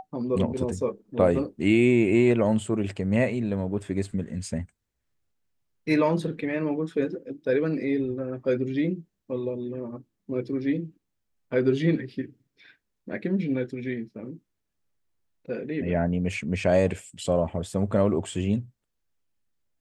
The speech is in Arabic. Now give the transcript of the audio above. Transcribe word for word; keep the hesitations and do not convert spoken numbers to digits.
الحمد لله، ربنا نقطتين. صار طيب ربنا. ايه ايه العنصر الكيميائي اللي موجود في جسم الانسان؟ ايه العنصر الكيميائي الموجود في تقريبا ايه؟ الهيدروجين ولا النيتروجين؟ هيدروجين اكيد. اكيد مش النيتروجين، فاهم؟ تقريبا. يعني مش مش عارف بصراحة، بس ممكن اقول اكسجين.